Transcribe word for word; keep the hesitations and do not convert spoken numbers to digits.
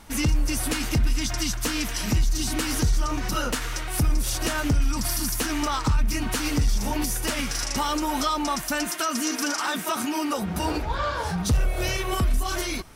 In die Suite, gib richtig tief, richtig miese Schlampe. Fünf Sterne, Luxuszimmer, argentinisch Rumsteak. Panorama, Fenster, sie will einfach nur noch Bumm. Jimmy und Body.